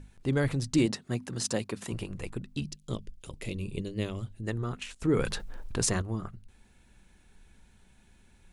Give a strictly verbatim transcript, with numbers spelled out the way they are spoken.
The Americans did make the mistake of thinking they could eat up El Caney in an hour and then march through it to San Juan.